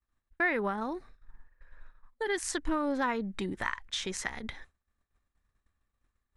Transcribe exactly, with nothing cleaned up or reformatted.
Very well. Let us suppose I do that, she said.